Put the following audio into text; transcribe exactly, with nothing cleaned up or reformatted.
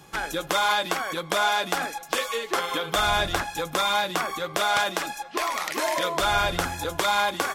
your body, your body, your body, your body, your body, your body, your body.